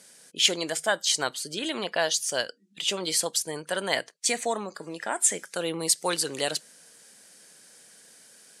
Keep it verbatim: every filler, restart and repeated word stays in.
еще недостаточно обсудили, мне кажется, причем здесь, собственно, интернет. Те формы коммуникации, которые мы используем для распространения